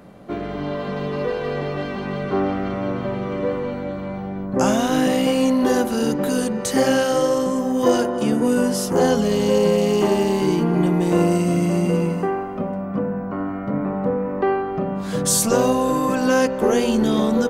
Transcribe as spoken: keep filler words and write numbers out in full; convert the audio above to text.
I never could tell what you were selling to me. Slow like rain on the